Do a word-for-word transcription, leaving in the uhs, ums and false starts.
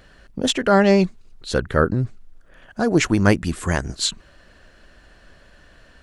"Mister Darnay," said Carton, "I wish we might be friends."